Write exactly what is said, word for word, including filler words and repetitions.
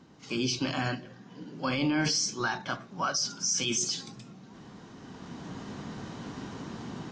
Eisner and Weiner's laptop was seized.